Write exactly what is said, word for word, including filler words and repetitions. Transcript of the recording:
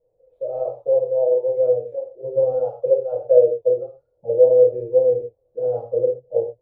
va ahvolim og'ir bo'lgani uchun o'zim aniq qilib, notariat qildim. Obama tez bo'lmay aniq qilib